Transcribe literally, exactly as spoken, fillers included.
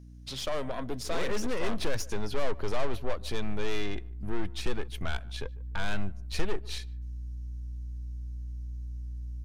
Just showing what I've been saying. Well, isn't it interesting as well? Because I was watching the Ruud Cilic match, and Cilic